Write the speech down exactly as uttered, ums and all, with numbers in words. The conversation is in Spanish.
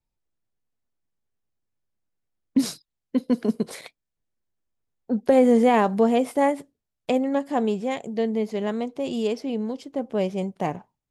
Pues, o sea, vos estás en una camilla donde solamente y eso y mucho te puedes sentar.